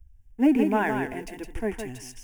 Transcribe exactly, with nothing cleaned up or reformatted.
Lady Myra entered a protest.